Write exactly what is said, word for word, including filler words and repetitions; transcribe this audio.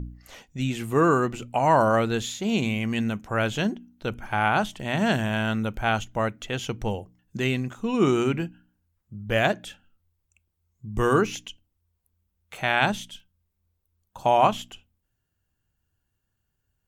These verbs are the same in the present, the past, and the past participle. They include bet, burst, cast, cost,